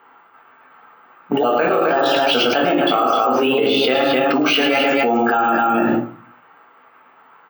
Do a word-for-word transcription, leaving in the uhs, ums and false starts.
Dlatego też przez pewien czas po wyjeździe czuł się jak spłonka.